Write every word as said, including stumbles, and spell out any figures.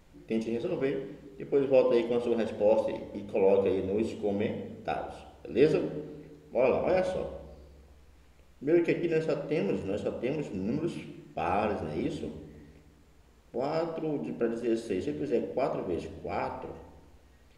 Tente resolver, depois volta aí com a sua resposta e coloca aí nos comentários, beleza? Bora lá, olha só. Primeiro que aqui nós só temos, nós só temos números pares, não é isso? quatro para dezesseis, se eu fizer quatro vezes quatro,